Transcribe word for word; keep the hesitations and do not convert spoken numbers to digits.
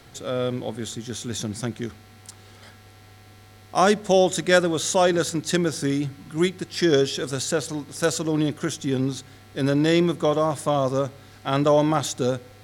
Um, obviously, just listen. Thank you. I, Paul, together with Silas and Timothy, greet the church of the Thessalonian Christians in the name of God our Father and our Master,